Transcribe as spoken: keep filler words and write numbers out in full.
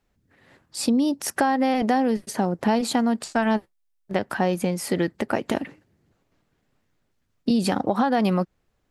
シミ、疲れ、だるさを代謝の力で改善するって書いてある。いいじゃん。お肌にも